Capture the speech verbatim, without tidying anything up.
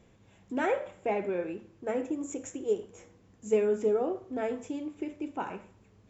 ninth February nineteen sixty eight zero zero nineteen fifty five